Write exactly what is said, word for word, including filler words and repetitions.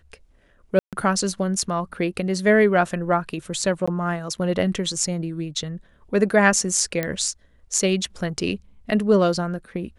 road crosses one small creek and is very rough and rocky for several miles when it enters a sandy region where the grass is scarce, sage plenty, and willows on the creek.